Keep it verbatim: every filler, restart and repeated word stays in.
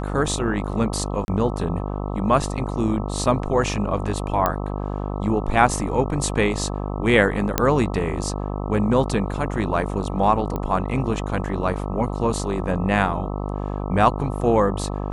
cursory glimpse of Milton, you must include some portion of this park. You will pass the open space where, in the early days, when Milton country life was modeled upon English country life more closely than now, Malcolm Forbes